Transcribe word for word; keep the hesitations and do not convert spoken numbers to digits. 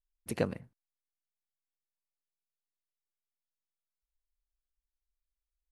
Dígame.